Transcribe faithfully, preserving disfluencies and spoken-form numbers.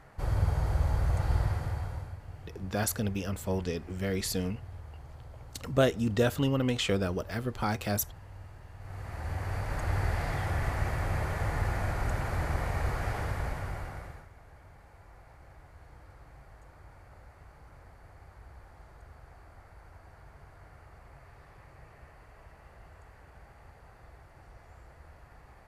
That's going to be unfolded very soon. But you definitely want to make sure that whatever podcast